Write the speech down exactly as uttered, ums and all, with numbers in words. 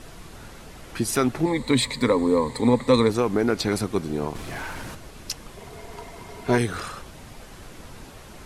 비싼 폭립도 시키더라고요. 돈 없다 그래서 맨날 제가 샀거든요. 아이고.